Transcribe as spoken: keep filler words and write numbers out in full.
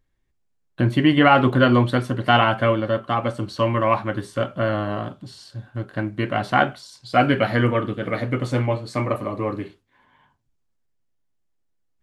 كان في بيجي بعده كده اللي هو مسلسل بتاع العتاولة ده بتاع باسم سمرة وأحمد السقا. آه، س- كان بيبقى ساعات ساعات بيبقى حلو برضه كده، بحب باسم سمرة في الأدوار دي.